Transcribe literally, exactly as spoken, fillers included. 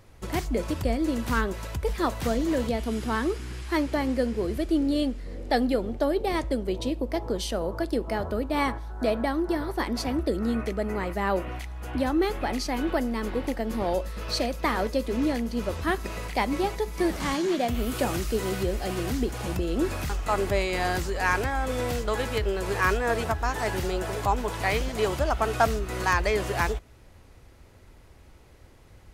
Khách được thiết kế liên hoàn, kết hợp với lô gia thông thoáng, hoàn toàn gần gũi với thiên nhiên, tận dụng tối đa từng vị trí của các cửa sổ có chiều cao tối đa để đón gió và ánh sáng tự nhiên từ bên ngoài vào. Gió mát và ánh sáng quanh năm của khu căn hộ sẽ tạo cho chủ nhân River Park cảm giác rất thư thái như đang hưởng trọn kỳ nghỉ dưỡng ở những biệt thự biển. Còn về dự án, đối với việc dự án River Park này thì mình cũng có một cái điều rất là quan tâm là đây là dự án